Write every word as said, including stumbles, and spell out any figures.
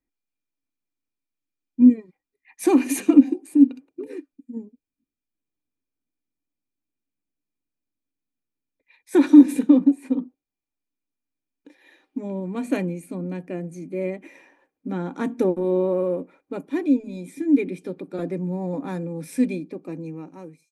うん。そうそうそう。うん。そうそうそう。もうまさにそんな感じで、まあ、あと、ま、パリに住んでる人とかでも、あの、スリとかには合うし